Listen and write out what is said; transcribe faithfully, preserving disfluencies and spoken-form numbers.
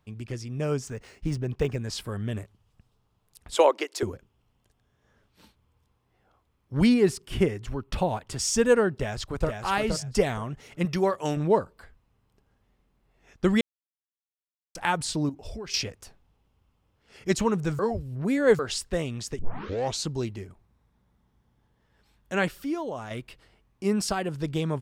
because he knows that he's been thinking this for a minute. So I'll get to it. We as kids were taught to sit at our desk with our desk, eyes with our down and do our own work. The reality is absolute horseshit. It's one of the weirdest things that you possibly do. And I feel like inside of the game of